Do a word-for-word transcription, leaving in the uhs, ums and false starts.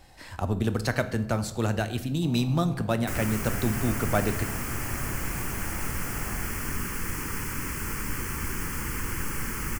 Apabila bercakap tentang sekolah daif ini, memang kebanyakannya tertumpu kepada ke